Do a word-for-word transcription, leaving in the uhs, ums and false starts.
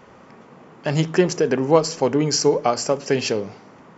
and he claims that the rewards for doing so are substantial